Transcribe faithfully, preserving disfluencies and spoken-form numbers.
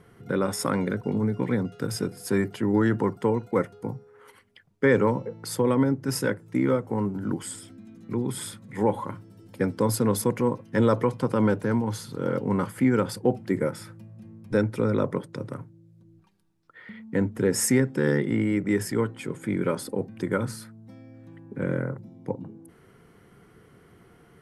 de la sangre común y corriente, se, se distribuye por todo el cuerpo, pero solamente se activa con luz, luz roja, que entonces nosotros en la próstata metemos eh, unas fibras ópticas dentro de la próstata. Entre siete y dieciocho fibras ópticas eh,